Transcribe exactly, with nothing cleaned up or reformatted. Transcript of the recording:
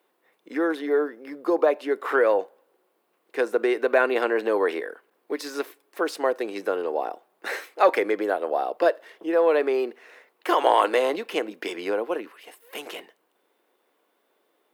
You're, you're, you go back to your krill because the, the bounty hunters know we're here, which is the first smart thing he's done in a while. Okay, maybe not in a while, but you know what I mean? Come on, man. You can't leave Baby Yoda. What are you, what are you thinking?